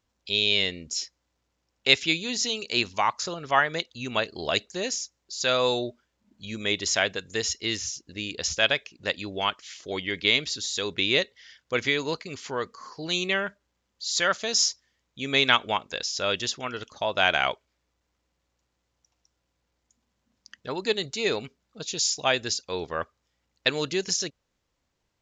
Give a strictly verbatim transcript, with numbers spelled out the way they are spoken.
And if you're using a voxel environment, you might like this. So you may decide that this is the aesthetic that you want for your game, so so be it. But if you're looking for a cleaner surface, you may not want this. So I just wanted to call that out. Now we're going to do, let's just slide this over, and we'll do this again.